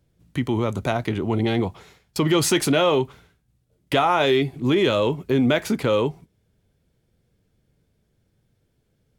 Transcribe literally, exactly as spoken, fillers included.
people who have the package at Winning Angle. So we go six and oh. Guy, Leo, in Mexico,